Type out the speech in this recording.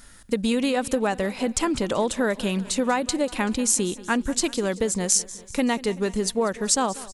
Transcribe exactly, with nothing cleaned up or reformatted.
The beauty of the weather had tempted Old Hurricane to ride to the county seat on particular business, connected with his ward herself.